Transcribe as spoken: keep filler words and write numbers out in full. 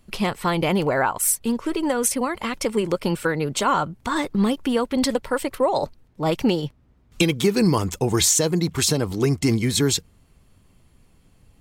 can't find anywhere else, including those who aren't actively looking for a new job, but might be open to the perfect role, like me. In a given month, over seventy percent of LinkedIn users